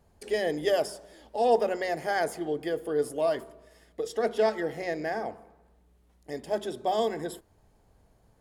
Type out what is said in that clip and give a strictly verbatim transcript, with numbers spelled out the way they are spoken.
Skin, yes, all that a man has he will give for his life. But stretch out your hand now and touch his bone and his